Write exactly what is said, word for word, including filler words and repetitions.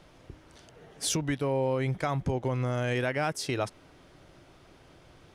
Subito in campo con i ragazzi, la